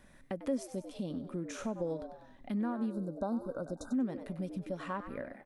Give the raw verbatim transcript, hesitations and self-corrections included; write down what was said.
At this the king grew troubled, and not even the banquet or the tournament could make him feel happier.